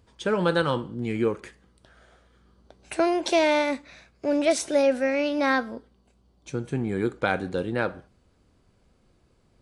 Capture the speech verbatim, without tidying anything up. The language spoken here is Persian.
چرا اومدن نیویورک؟ چون که اونجا سلیوری نبود. چون تو نیویورک بردهداری نبود.